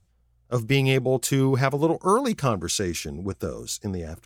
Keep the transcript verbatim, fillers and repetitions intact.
of being able to have a little early conversation with those in the afternoon.